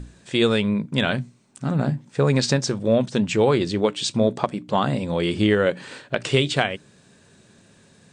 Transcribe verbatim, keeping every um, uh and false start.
feeling, you know, I don't know, feeling a sense of warmth and joy as you watch a small puppy playing or you hear a, a keychain.